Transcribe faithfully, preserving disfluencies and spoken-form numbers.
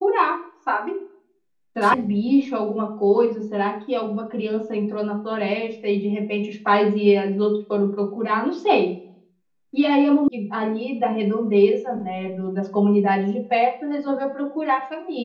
curar, sabe? Será que é bicho, alguma coisa? Será que alguma criança entrou na floresta e de repente os pais e os outros foram procurar? Não sei. E aí a mamãe ali da redondeza, né, do- das comunidades de perto, resolveu procurar a família.